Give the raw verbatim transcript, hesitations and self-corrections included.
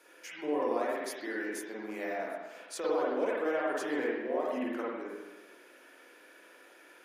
more life experience than we have. So like, what a great opportunity. I want you to come to